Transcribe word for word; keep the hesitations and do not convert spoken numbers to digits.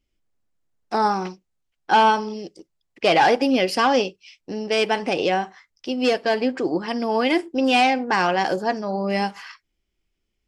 Ờ, ờm, cái đó thì tìm hiểu sau thì ừm, về bạn thấy ờ, cái việc ờ, lưu trú Hà Nội đó mình nghe bảo là ở Hà Nội